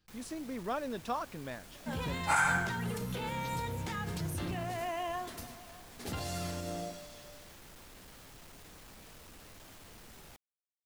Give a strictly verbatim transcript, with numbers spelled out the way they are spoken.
You seem to be running the talking match.